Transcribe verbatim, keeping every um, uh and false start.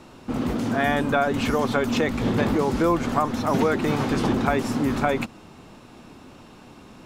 And uh, you should also check that your bilge pumps are working just in case you take